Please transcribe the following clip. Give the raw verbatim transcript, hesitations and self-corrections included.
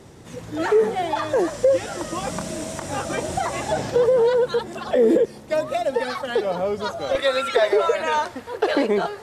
Go get him, go, Frank. Go hose this guy. Look at this guy go.